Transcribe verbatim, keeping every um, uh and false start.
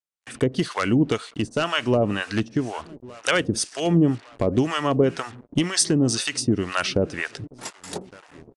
в каких валютах и, самое главное, для чего. Давайте вспомним, подумаем об этом и мысленно зафиксируем наши ответы.